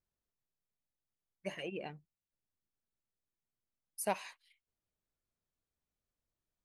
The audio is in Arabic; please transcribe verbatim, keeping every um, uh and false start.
دي حقيقة. صح.